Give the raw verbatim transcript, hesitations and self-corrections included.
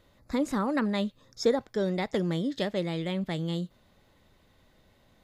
Tháng sáu năm nay, Sử Lập Cường đã từ Mỹ trở về Đài Loan vài ngày.